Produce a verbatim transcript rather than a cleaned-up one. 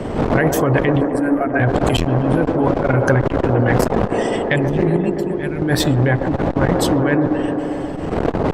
right, for the end user or the application user who are connected to the maximum, and we really throw error message back to the client. So when